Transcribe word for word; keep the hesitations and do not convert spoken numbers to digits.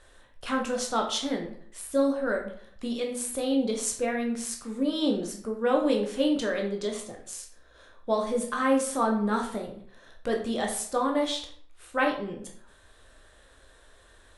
Count Rostopchin still heard the insane, despairing screams growing fainter in the distance, while his eyes saw nothing but the astonished, frightened,